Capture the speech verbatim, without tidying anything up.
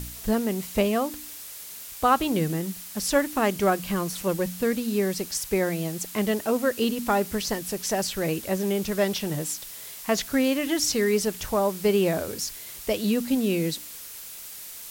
them and failed? Bobby Newman, a certified drug counselor with thirty years experience and an over eighty-five percent success rate as an interventionist, has created a series of twelve videos that you can use